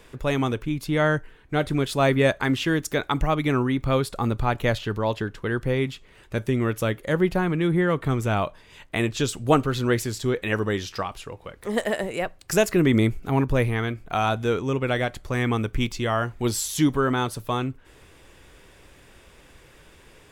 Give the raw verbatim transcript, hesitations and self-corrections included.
play them on the P T R. Not too much live yet. I'm sure it's gonna. I'm probably gonna repost on the Podcast Gibraltar Twitter page that thing where it's like every time a new hero comes out, and it's just one person races to it, and everybody just drops real quick. Yep. Because that's gonna be me. I want to play Hammond. Uh, the little bit I got to play him on the P T R was super amounts of fun.